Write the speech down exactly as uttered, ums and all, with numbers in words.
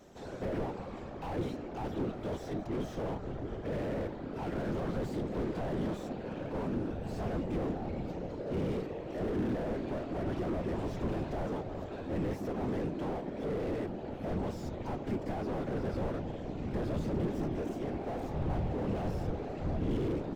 Hay adultos incluso eh, alrededor de cincuenta años con sarampión y el, eh, bueno, ya lo habíamos comentado, en este momento eh, hemos aplicado alrededor de doce mil setecientas vacunas y